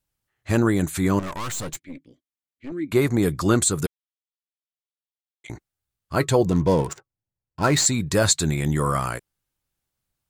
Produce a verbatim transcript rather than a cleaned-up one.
Henry and Fiona are such people. Henry gave me a glimpse of their... I told them both, I see destiny in your eyes.